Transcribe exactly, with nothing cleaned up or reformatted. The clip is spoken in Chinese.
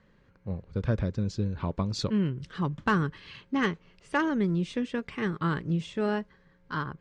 哦，我的太太真的是好帮手。嗯，好棒啊。那 Solomon 你说说看啊，你说啊